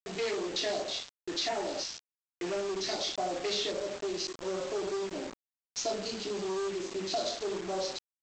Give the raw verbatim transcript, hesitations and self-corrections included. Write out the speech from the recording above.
veil, the church, the chalice, will only touched by a bishop, a priest, or a full demon. Some deacons and leaders can touch full of most